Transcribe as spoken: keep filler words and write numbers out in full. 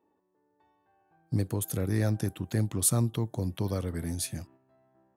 Me postraré ante tu templo santo con toda reverencia.